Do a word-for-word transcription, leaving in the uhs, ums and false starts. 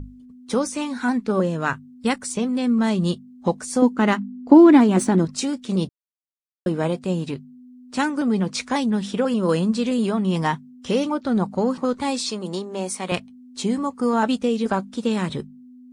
朝鮮半島へは約せんねんまえに北宋から高麗朝の中期にと言われている。チャングムの誓いのヒロインを演じるイ・ヨンイェが警護との広報大使に任命され注目を浴びている楽器である。